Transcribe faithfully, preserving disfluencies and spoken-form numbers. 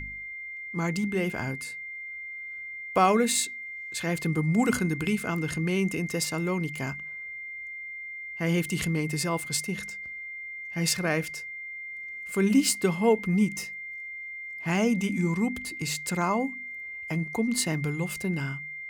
Maar die bleef uit. Paulus schrijft een bemoedigende brief aan de gemeente in Thessalonica. Hij heeft die gemeente zelf gesticht. Hij schrijft: verlies de hoop niet. Hij die u roept is trouw en komt zijn belofte na.